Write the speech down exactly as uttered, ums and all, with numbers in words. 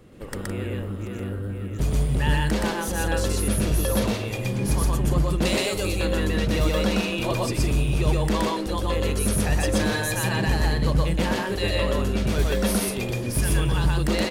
난 항상 실수동해 서툰 것도 매력이라면 여전히 법칙이 욕먹는 너에게 하지만 사랑하는 너의 나를 어린 벌칙 스물한 군데